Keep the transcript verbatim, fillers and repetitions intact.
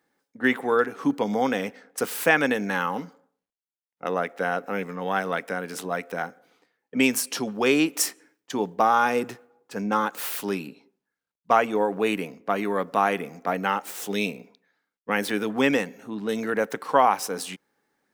Greek word, hupomone. It's a feminine noun. I like that. I don't even know why I like that. I just like that. It means to wait, to abide, to not flee. By your waiting, by your abiding, by not fleeing. Reminds me of the women who lingered at the cross as